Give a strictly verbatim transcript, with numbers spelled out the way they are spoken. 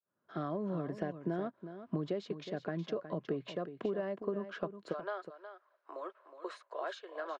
हांव व्हड जातना म्हज्या शिक्षकांच्यो अपेक्षा पुराय करूंक शकचो ना म्हूण हुस्को आशिल्लो म्हाका.